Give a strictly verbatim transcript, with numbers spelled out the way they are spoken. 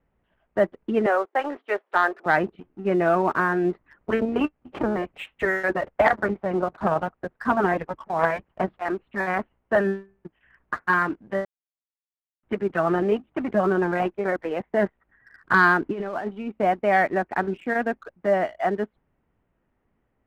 that, you know, things just aren't right, you know, and we need to make sure that every single product that's coming out of a quarry is then stressed and um, that to be done and needs to be done on a regular basis. Um, you know, as you said there, look, I'm sure the the industry